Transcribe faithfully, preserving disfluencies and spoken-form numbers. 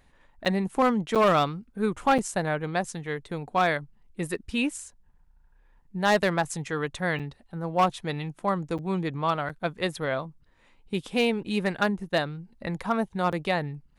and informed Joram, who twice sent out a messenger to inquire, "Is it peace?" Neither messenger returned, and the watchman informed the wounded monarch of Israel, "He came even unto them, and cometh not again.